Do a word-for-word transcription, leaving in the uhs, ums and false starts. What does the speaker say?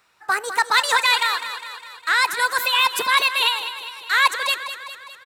पानी का पानी हो जाएगा। आज लोगों से ऐप छुपा लेते हैं, आज मुझे